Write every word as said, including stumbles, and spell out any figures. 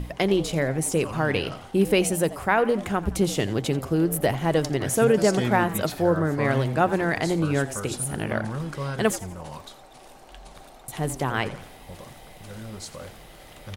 any chair of a state party. He faces a crowded competition, which includes the head of Minnesota Democrats, a former Maryland governor, and a New York state senator. And a has died. Hold on, I'm gonna go this way.